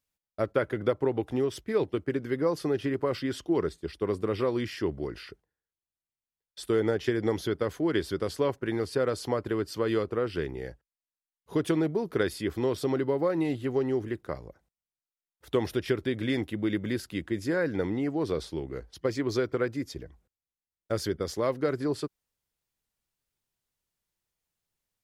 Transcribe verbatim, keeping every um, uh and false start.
А так, когда пробок не успел, то передвигался на черепашьей скорости, что раздражало еще больше. Стоя на очередном светофоре, Святослав принялся рассматривать свое отражение. Хоть он и был красив, но самолюбование его не увлекало. В том, что черты Глинки были близки к идеальным, не его заслуга. Спасибо за это родителям. А Святослав гордился